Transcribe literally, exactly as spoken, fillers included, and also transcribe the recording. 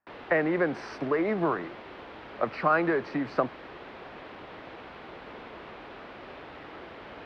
and even slavery of trying to achieve something